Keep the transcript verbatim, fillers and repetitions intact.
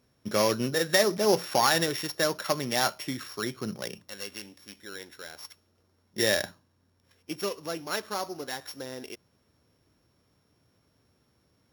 Gold, and they, they they were fine. It was just they were coming out too frequently, and they didn't keep your interest. Yeah, it's a, like my problem with X-Men is